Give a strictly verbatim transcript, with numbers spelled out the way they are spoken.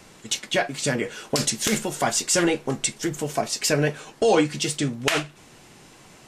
which you could, you could do one, two, three, four, five, six, seven, eight, one, two, three, four, five, six, seven, eight, or you could just do one,